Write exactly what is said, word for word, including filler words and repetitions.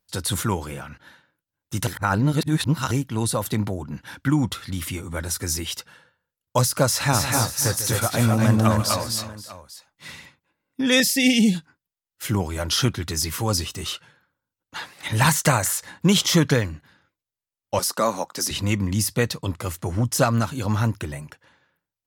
zu Florian. Die drei anderen liegten reglos auf dem Boden. Blut lief ihr über das Gesicht. Oskars Herz, Herz setzte für einen Moment aus. aus. »Lissy!« Florian schüttelte sie vorsichtig. »Lass das! Nicht schütteln!« Oskar hockte sich neben Lisbeth und griff behutsam nach ihrem Handgelenk.